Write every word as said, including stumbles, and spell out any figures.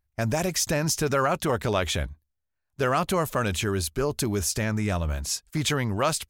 And that extends to their outdoor collection. Their outdoor furniture is built to withstand the elements, featuring rust